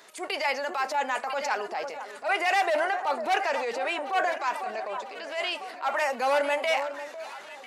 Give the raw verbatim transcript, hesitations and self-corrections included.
છૂટી જાય છે અને પાછા નાટકો ચાલુ થાય છે. હવે જ્યારે બહેનોને પગભર કરવી હોય છે, હવે ઇમ્પોર્ટન્ટ પાર્ટ તમને કહું છું, ઇટ ઇઝ વેરી, આપણે ગવર્મેન્ટે